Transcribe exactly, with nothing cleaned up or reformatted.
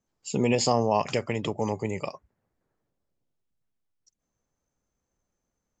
すみれさんは逆にどこの国が？